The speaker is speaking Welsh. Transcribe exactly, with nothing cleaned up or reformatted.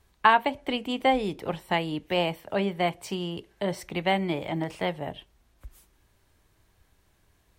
A fedri di ddeud wrtha i beth oeddet ti ysgrifennu yn y llyfr?